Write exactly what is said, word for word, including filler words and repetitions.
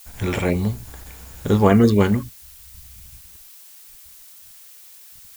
El remo. Es bueno, es bueno.